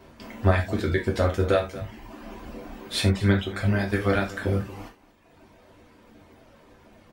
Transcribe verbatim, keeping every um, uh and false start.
mai acută decât altă dată. Sentimentul că nu e adevărat, că